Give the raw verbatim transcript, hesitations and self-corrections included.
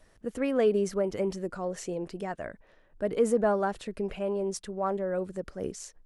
The three ladies went into the Colosseum together, but Isabel left her companions to wander over the place,